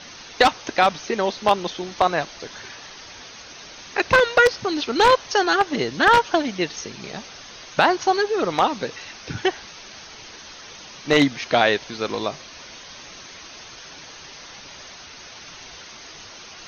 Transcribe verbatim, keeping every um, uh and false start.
Yaptık abi, seni Osmanlı Sultanı yaptık. E tam başlanışma. Ne yapacaksın abi? Ne yapabilirsin ya? Ben sana diyorum abi. Neymiş gayet güzel olan?